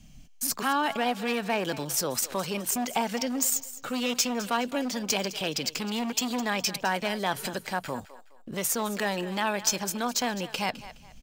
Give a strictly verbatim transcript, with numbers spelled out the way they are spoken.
Scour every available source for hints and evidence, creating a vibrant and dedicated community united by their love for the couple. This ongoing narrative has not only kept